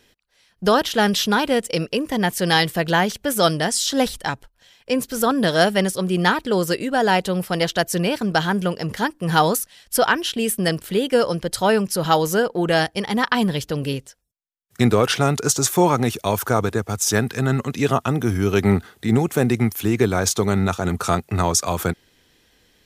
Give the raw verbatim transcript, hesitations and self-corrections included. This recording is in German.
Deutschland schneidet im internationalen Vergleich besonders schlecht ab. Insbesondere, wenn es um die nahtlose Überleitung von der stationären Behandlung im Krankenhaus zur anschließenden Pflege und Betreuung zu Hause oder in einer Einrichtung geht. In Deutschland ist es vorrangig Aufgabe der PatientInnen und ihrer Angehörigen, die notwendigen Pflegeleistungen nach einem Krankenhausaufenthalt